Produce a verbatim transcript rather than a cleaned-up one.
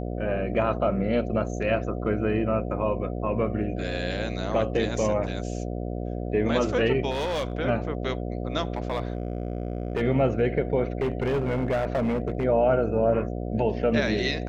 é, garrafamento na serra, essas coisas aí, nossa, rouba, rouba a brisa. É, não, é tenso, é tenso. Teve Mas umas foi vezes... de boa, é. eu, eu, não, pode falar. Teve umas vezes que pô, eu fiquei preso mesmo no garrafamento, assim, horas, horas, voltando é, de, aí,